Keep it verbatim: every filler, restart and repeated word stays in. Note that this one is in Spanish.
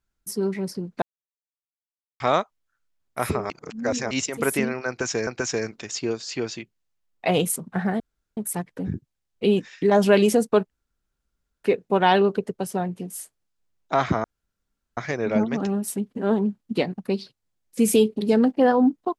sus resultados. Ajá, ajá. O sea, y Sí, siempre tienen sí, un antecedente, antecedente, sí o sí. O sí. eso, ajá, exacto. Y las realizas porque, por algo que te pasó antes. Ajá, Ajá, generalmente. bueno, sí, ah, ya, ok. Sí, sí, ya me queda un poco